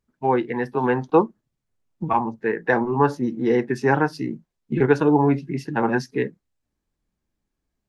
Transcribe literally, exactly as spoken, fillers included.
voy en este momento, vamos, te, te abrumas y, y ahí te cierras y, y creo que es algo muy difícil. La verdad es que